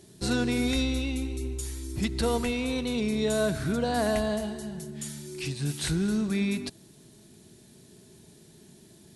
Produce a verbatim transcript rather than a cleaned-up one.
瞳にあふれ傷ついた